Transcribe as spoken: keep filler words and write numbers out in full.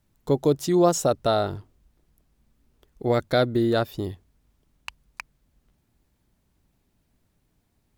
Kokoti wasata wakabe yafin